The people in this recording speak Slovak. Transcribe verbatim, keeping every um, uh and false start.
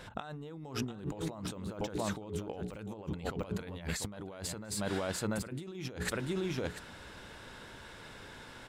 a neumožnili poslancom začať schôdzu o predvolebných opatreniach Smeru a es en es. Tvrdili, že tvrdili, že